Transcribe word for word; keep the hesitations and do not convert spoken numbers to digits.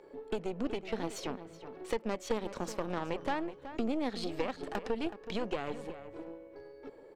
et des boues d'épuration. Cette matière est transformée en méthane, une énergie verte appelée biogaz.